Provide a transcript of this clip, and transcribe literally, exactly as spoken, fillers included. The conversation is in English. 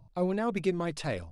I will now begin my tale.